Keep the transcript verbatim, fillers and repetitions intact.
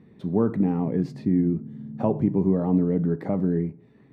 work now is to help people who are on the road to recovery